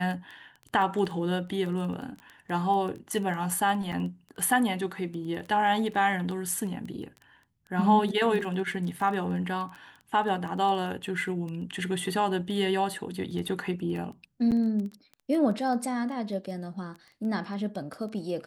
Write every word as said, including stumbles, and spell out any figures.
大部头的毕业论文，然后基本上三年三年就可以毕业，当然一般人都是四年毕业。然后也有一种就是你发表文章，发表达到了就是我们就这个学校的毕业要求，就也就可以毕业了。嗯，因为我知道加拿大这边的话，你哪怕是本科毕业，可